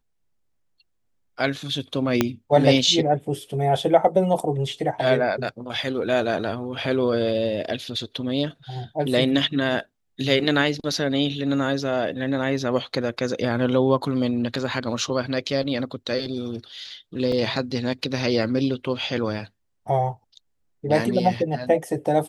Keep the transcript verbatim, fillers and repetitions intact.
ألف وستمية ولا ماشي. كتير ألف وستمية عشان لو حبينا نخرج نشتري لا حاجات لا كده؟ لا هو حلو، لا لا لا هو حلو، آه، ألف وستمية. آه، لأن ألف وستمية. احنا، لأن أنا عايز مثلا إيه، لأن أنا عايز أ- لأن أنا عايز أروح كده كذا، يعني لو آكل من كذا حاجة مشهورة هناك. يعني أنا كنت قايل لحد هناك كده هيعمل لي طور حلوة يعني. اه، يبقى كده يعني ممكن ه- نحتاج ستة آلاف